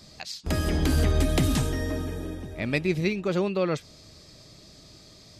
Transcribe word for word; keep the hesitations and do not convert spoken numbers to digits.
En veinticinco segundos los